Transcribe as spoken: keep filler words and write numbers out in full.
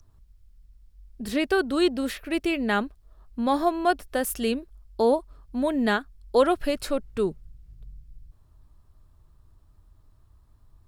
ধৃত দুই দুষ্কৃতীর নাম মহম্মদ তসলিম ও মুন্না ওরফে ছোট্টু